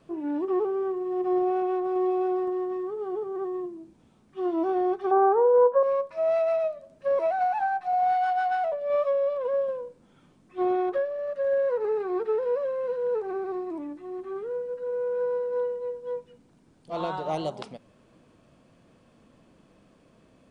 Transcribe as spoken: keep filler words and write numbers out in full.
I love, I love this man.